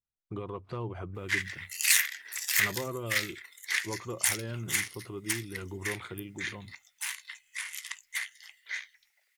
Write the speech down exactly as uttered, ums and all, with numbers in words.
جربتها وبحبها جدا. انا بقرا بقرا حاليا الفتره دي اللي هي جبران خليل جبران.